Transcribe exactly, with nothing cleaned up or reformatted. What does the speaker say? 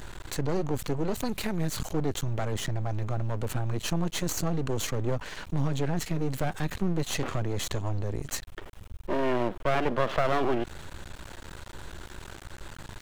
ابتدای گفتگو لطفاً کمی از خودتون برای شنوندگان ما بفرمایید. شما چه سالی به استرالیا مهاجرت کردید و اکنون به چه کاری اشتغال دارید؟ بله با سلام.